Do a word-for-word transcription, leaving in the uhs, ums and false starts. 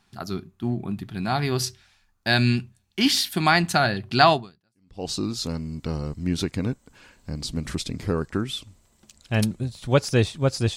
Also du und die Plenarios. Ähm, ich für meinen Teil glaube... Impulses and uh, music in it and some interesting characters. And what's the what's the